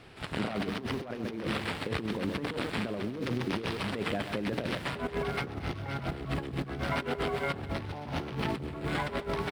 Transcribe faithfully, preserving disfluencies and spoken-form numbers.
Radio Rusia cuarenta y dos es un consejo de la Unió de Botiguers de Castelldefels.